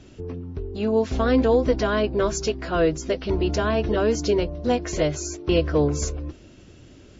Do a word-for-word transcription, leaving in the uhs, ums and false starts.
You will find all the diagnostic codes that can be diagnosed in a Lexus vehicles.